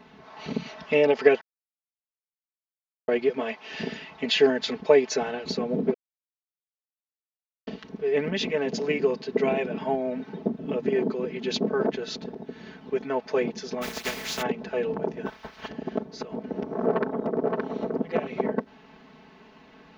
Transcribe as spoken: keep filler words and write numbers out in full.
And I forgot to get my insurance and plates on it, so I won't be. In Michigan, it's legal to drive at home a vehicle that you just purchased with no plates, as long as you got your signed title with you. So I got it here.